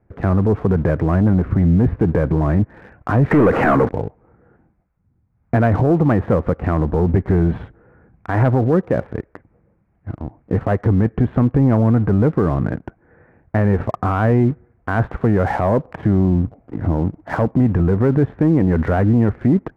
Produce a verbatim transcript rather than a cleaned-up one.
accountable for the deadline, and if we miss the deadline, I feel accountable. And I hold myself accountable because I have a work ethic. You know, if I commit to something, I want to deliver on it. And if I ask for your help to, you know, help me deliver this thing and you're dragging your feet,